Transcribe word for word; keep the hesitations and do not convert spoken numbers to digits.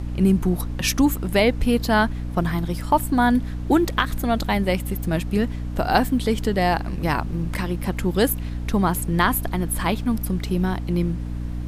In dem Buch Stuf-Welpeter von Heinrich Hoffmann und achtzehnhundertdreiundsechzig zum Beispiel veröffentlichte der ja, Karikaturist Thomas Nast eine Zeichnung zum Thema in dem